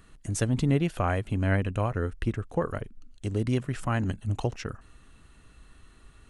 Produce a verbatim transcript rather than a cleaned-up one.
In seventeen eighty-five, he married a daughter of Peter Kortright, a lady of refinement and culture.